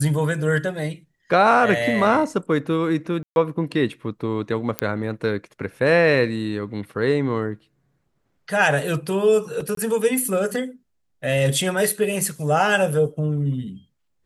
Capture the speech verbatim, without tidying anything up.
desenvolvedor também. Cara, que É, massa, pô. E tu, e tu desenvolve com o quê? Tipo, tu tem alguma ferramenta que tu prefere? Algum framework? cara, eu tô, eu tô desenvolvendo em Flutter. É, eu tinha mais experiência com Laravel, com